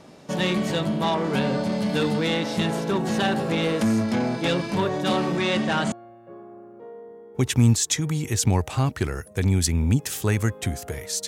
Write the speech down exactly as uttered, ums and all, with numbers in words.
Tomorrow, the wishes stubs appears. You'll put on with us. Which means Tubi is more popular than using meat-flavored toothpaste.